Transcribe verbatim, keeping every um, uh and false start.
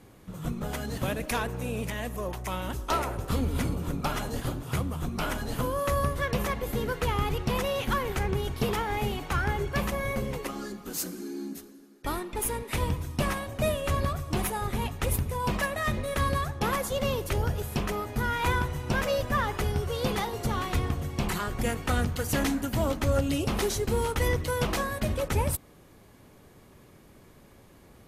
पर खाती है वो पान हम हम हमारे हम सबसे वो प्यार करे और हमें खिलाए पान पसंद पान पसंद पान पसंद है कैंडी वाला मजा है इसका बड़ा निराला बाजी ने जो इसको खाया मम्मी का दिल भी ललचाया खाकर पान पसंद वो बोली खुशबू बिल्कुल पान के जैसी